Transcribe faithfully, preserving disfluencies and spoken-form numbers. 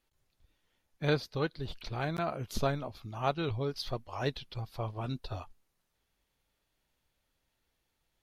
Er ist deutlich kleiner als sein auf Nadelholz verbreiteter Verwandter.